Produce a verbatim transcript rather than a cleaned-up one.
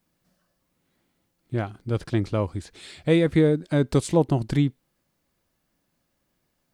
Ja, dat klinkt logisch. Hey, heb je uh, tot slot nog drie